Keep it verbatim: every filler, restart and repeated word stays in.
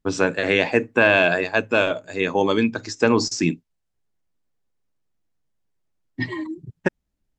بس هي حته هي حته هي هو ما بين باكستان والصين.